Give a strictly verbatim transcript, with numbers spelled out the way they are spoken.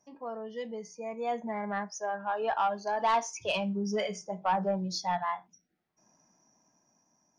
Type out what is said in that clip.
این پروژه بسیاری از نرم افزارهای آزاد است که امروزه استفاده می‌شود.